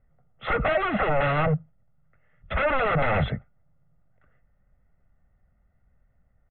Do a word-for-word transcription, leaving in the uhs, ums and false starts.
It's amazing, man. Totally amazing.